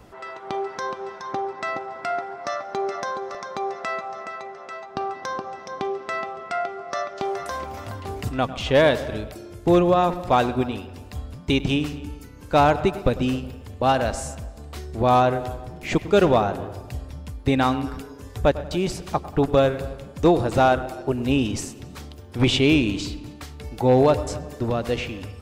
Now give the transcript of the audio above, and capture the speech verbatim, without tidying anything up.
नक्षत्र पूर्वा फाल्गुनी, तिथि कार्तिक पदी बारस, वार शुक्रवार, दिनांक पच्चीस अक्टूबर दो हज़ार उन्नीस, विशेष गोवत्स द्वादशी।